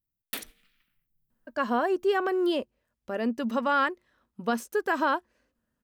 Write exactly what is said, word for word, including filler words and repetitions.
कः इति अमन्ये, परन्तु भवान् वस्तुतः